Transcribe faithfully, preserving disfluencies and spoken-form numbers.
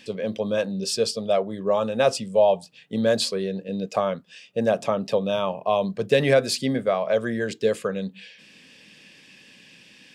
of implementing the system that we run, and that's evolved immensely in, in the time, in that time till now. Um, but then you have the scheme eval. Every year is different, and